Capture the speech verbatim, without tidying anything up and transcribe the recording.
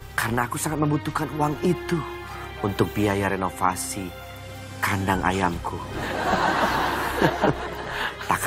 Karena aku sangat membutuhkan uang itu untuk biaya renovasi kandang ayamku.